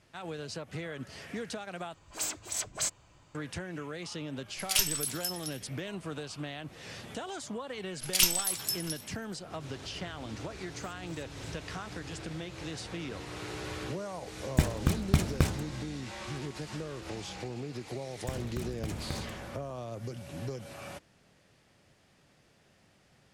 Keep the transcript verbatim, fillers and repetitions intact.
With us up here, and you're talking about return to racing and the charge of adrenaline it's been for this man. Tell us what it has been like in the terms of the challenge, what you're trying to, to conquer just to make this field. Well, uh, we knew that we'd be, it would take miracles for me to qualify and get in, uh, but, but